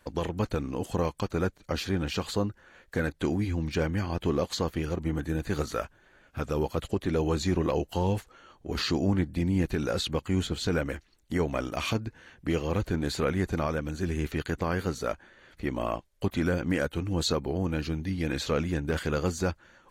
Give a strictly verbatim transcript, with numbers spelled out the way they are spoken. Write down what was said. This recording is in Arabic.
ضربة أخرى قتلت عشرين شخصا كانت تؤويهم جامعة الأقصى في غرب مدينة غزة. هذا وقد قتل وزير الأوقاف والشؤون الدينية الأسبق يوسف سلامة يوم الأحد بغارات إسرائيلية على منزله في قطاع غزة، فيما قتل مئة وسبعون جنديا إسرائيليا داخل غزة